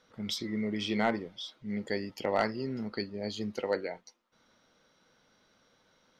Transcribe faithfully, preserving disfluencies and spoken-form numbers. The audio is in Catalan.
Que en siguin originàries, ni que hi treballin o que hi hagin treballat.